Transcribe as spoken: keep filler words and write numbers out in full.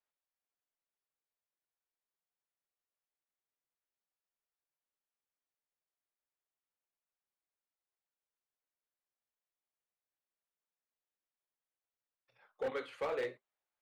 Como eu te falei,